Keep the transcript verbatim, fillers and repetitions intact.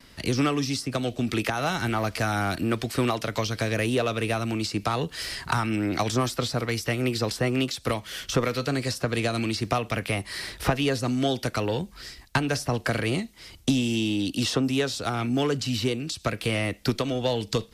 És una logística molt complicada en la que no puc fer una altra cosa que agrair a la brigada municipal, um, als nostres serveis tècnics, als tècnics, però sobretot en aquesta brigada municipal, perquè fa dies de molta calor, han d'estar al carrer i, i són dies uh, molt exigents perquè tothom ho vol tot